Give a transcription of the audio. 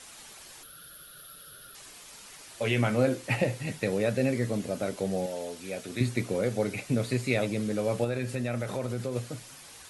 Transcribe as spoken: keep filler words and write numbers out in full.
Oye, Manuel, te voy a tener que contratar como guía turístico, ¿eh? Porque no sé si alguien me lo va a poder enseñar mejor de todo.